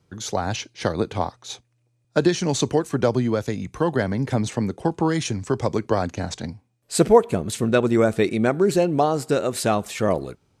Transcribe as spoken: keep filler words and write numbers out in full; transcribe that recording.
slash Charlotte Talks. Additional support for W F A E programming comes from the Corporation for Public Broadcasting. Support comes from W F A E members and Mazda of South Charlotte.